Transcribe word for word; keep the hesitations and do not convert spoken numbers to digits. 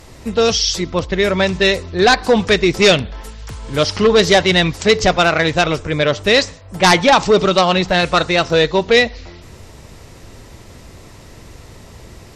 y posteriormente la competición. Los clubes ya tienen fecha para realizar los primeros test. Gallá fue protagonista en el partidazo de COPE.